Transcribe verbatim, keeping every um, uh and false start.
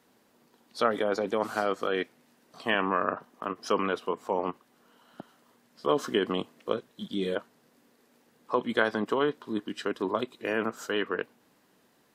Sorry guys, I don't have a camera. I'm filming this with a phone. So forgive me, but yeah. Hope you guys enjoy it. Please be sure to like and favorite.